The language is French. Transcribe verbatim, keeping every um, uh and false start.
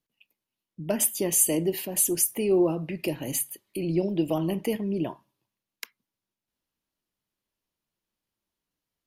Bastia cède face au Steaua Bucarest et Lyon devant l'Inter Milan.